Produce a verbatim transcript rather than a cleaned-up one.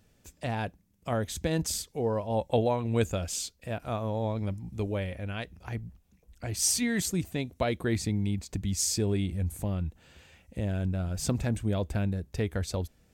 at our expense or all, along with us uh, along the, the way. And I, I, I seriously think bike racing needs to be silly and fun. And uh, sometimes we all tend to take ourselves